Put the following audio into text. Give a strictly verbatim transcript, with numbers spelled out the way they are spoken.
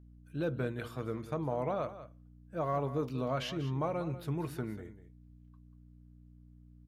Laban ixdem tameɣra, iɣeṛṛeḍ-d lɣaci meṛṛa n tmurt-nni.